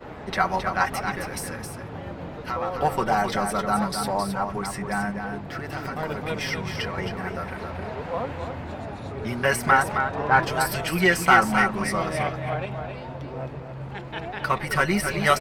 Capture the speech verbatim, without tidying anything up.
جواب قطعی برسه. توقف و درجا زدن و سوال نپرسیدن توی تفکر پیشرو جایی نداره. این قسمت در جستجوی سرمایه گذار کاپیتالیسم یا